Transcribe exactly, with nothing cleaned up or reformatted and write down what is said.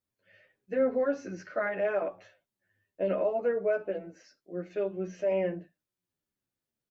Their horses cried out, and all their weapons were filled with sand.